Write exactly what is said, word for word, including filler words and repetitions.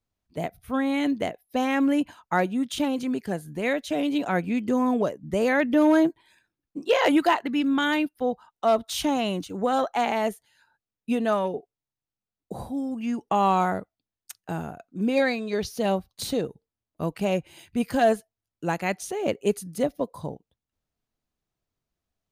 That friend, that family, are you changing because they're changing? Are you doing what they are doing? Yeah, you got to be mindful of change, well as, you know, who you are uh, mirroring yourself to. Okay. Because, like I said, it's difficult.